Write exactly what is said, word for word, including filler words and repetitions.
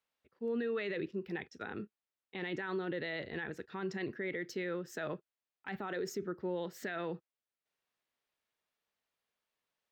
cool new way that we can connect to them. And I downloaded it, and I was a content creator too. So I thought it was super cool. So